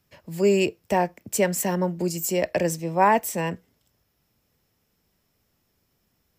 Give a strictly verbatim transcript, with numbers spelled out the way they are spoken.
Вы так тем самым будете развиваться